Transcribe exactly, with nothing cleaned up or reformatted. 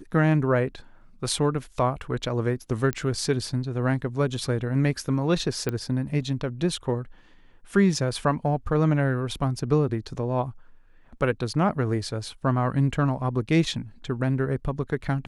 The grand right, the sort of thought which elevates the virtuous citizen to the rank of legislator and makes the malicious citizen an agent of discord, frees us from all preliminary responsibility to the law, but it does not release us from our internal obligation to render a public account